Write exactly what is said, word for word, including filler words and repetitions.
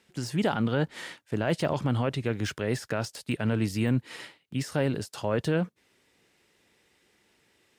Gibt es wieder andere, vielleicht ja auch mein heutiger Gesprächsgast, die analysieren, Israel ist heute